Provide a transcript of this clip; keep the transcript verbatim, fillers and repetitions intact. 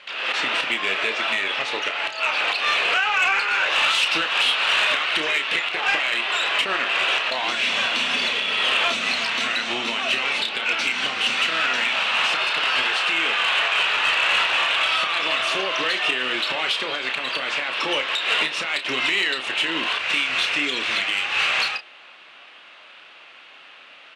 Seems to be the designated hustle guy. Stripped, knocked away, picked up by Turner. Bosch trying to move on Johnson. Double team comes from Turner, and South coming to the steal. Five on four break here as Bosch still hasn't come across half court. Inside to Amir for two. Team steals in the game.